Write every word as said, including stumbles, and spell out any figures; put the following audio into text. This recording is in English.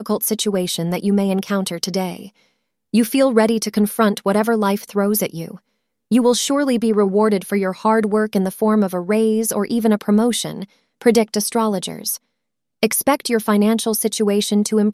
difficult situation that you may encounter today. You feel ready to confront whatever life throws at you. You will surely be rewarded for your hard work in the form of a raise or even a promotion, predict astrologers. Expect your financial situation to improve